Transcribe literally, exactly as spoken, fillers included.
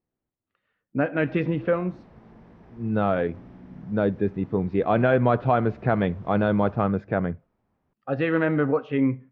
No, no Disney films? No, no Disney films yet. I know my time is coming. I know my time is coming. I do remember watching